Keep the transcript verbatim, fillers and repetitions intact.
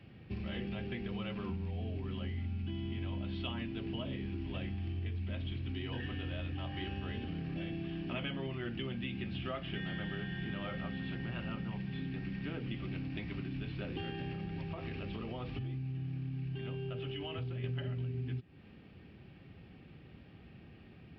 right? And I think that whatever role we're like, you know, assigned to play is like, it's best just to be open to that and not be afraid of it, right? And I remember when we were doing deconstruction, I remember, you know, I, I was just like, man, I don't know if this is going to be good. People are going to think of it as this, that, or the other thing. Well, fuck it, that's what it wants to be. You know, that's what you want to say, apparently. It's